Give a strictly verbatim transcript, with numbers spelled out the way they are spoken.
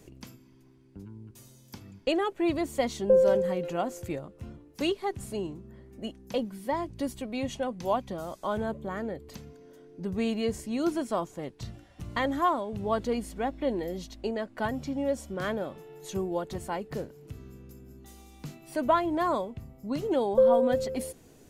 In our previous sessions on hydrosphere, we had seen the exact distribution of water on our planet, the various uses of it, and how water is replenished in a continuous manner through water cycle. So by now, we know how much is